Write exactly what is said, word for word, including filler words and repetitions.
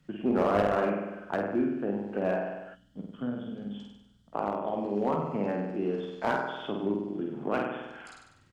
You know, I, I, I do think that the president, uh, on the one hand, is absolutely right